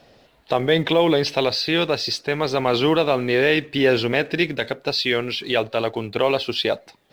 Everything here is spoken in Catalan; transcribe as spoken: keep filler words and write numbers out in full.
També inclou la instal·lació de sistemes de mesura del nivell piezomètric de captacions i el telecontrol associat.